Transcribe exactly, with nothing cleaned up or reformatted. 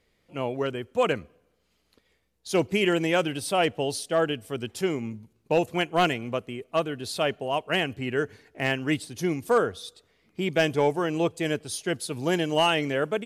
know where they put him. So Peter and the other disciples started for the tomb. Both went running, but the other disciple outran Peter and reached the tomb first. He bent over and looked in at the strips of linen lying there, but